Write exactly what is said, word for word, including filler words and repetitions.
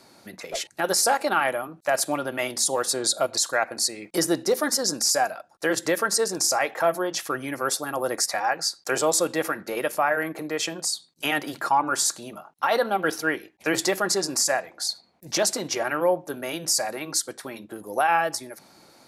documentation. Now, the second item that's one of the main sources of discrepancy is the differences in setup. There's differences in site coverage for Universal Analytics tags. There's also different data firing conditions and e-commerce schema. Item number three, there's differences in settings. Just in general, the main settings between Google Ads, Universal